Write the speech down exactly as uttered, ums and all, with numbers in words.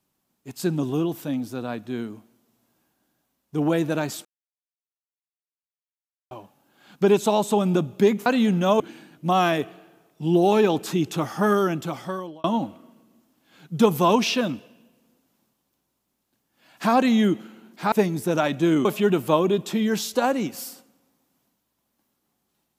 It's in the little things that I do, the way that I speak. But it's also in the big, how do you know my loyalty to her and to her alone? Devotion. How do you have things that I do? If you're devoted to your studies,